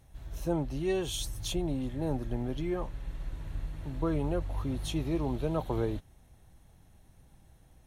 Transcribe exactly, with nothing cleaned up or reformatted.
Tamedyazt d tin yellan d lemri n wayen akk yettidir umdan aqbayli.